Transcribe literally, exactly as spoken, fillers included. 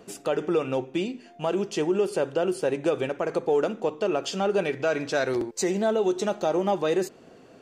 కడుపులో నొప్పి మరియు చెవుల్లో శబ్దాలు సరిగ్గా వినపడకపోవడం కొత్త లక్షణాలుగా నిర్ధారించారు. చైనాలో వచ్చిన కరోనా వైరస్